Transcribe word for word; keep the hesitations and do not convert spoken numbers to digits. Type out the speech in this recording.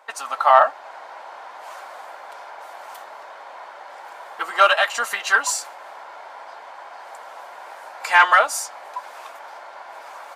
of the car. If we go to extra features, cameras,